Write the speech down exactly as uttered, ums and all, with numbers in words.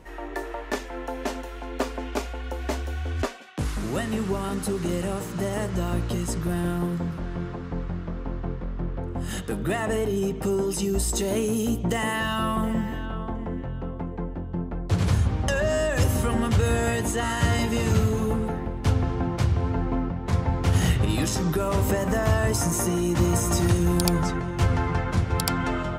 When you want to get off that darkest ground, but gravity pulls you straight down. Earth from a bird's eye view. You should grow feathers and see this too.